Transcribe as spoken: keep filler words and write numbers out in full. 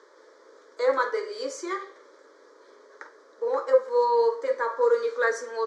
É uma delícia. Bom, eu vou tentar pôr o Nicolas em outro